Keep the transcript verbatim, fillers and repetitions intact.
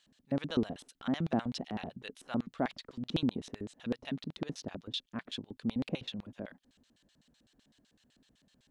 Nevertheless, I am bound to add that some practical geniuses have attempted to establish actual communication with her.